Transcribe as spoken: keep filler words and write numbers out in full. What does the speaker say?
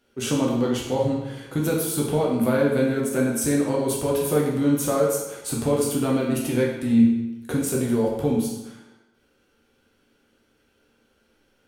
schon mal drüber gesprochen, Künstler zu supporten, weil wenn du jetzt deine zehn Euro Spotify-Gebühren zahlst, supportest du damit nicht direkt die Künstler, die du auch pumpst.